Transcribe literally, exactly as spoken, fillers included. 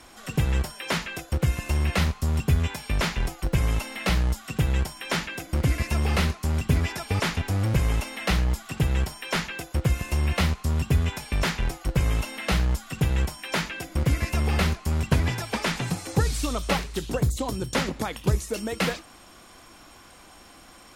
On the bumper pipe brakes that make that